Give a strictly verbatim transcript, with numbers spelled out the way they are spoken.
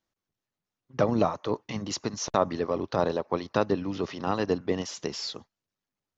Da un lato, è indispensabile valutare la qualità dell'uso finale del bene stesso.